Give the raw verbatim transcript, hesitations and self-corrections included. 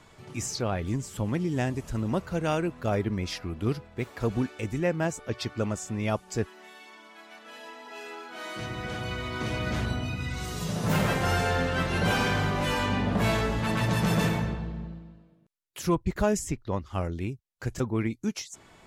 İsrail'in Somaliland'i tanıma kararı gayrimeşrudur ve kabul edilemez açıklamasını yaptı. Tropikal siklon Harley, kategori üç